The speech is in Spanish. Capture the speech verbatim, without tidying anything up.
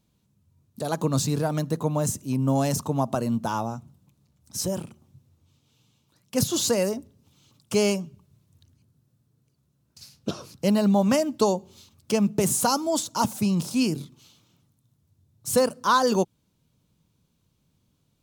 Ya la conocí realmente como es y no es como aparentaba ser. ¿Qué sucede? Que en el momento que empezamos a fingir ser algo